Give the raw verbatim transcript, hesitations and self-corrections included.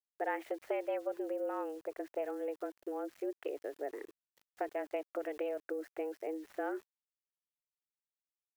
But I should say they wouldn't be long because they'd only got small suitcases with them, such as they'd put a day or two's things in, sir.